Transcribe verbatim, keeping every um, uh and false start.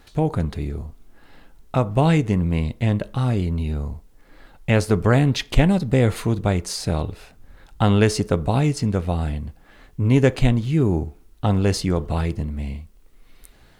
spoken to you. Abide in me, and I in you. As the branch cannot bear fruit by itself, unless it abides in the vine, neither can you, unless you abide in me.